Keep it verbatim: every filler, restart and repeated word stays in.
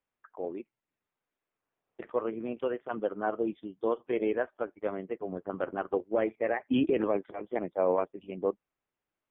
COVID. El corregimiento de San Bernardo y sus dos veredas, prácticamente como es San Bernardo Guaycara y el Balsal, se han estado abasteciendo